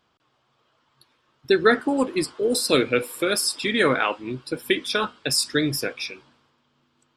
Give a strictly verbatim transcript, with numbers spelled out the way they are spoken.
The record is also her first studio album to feature a string section.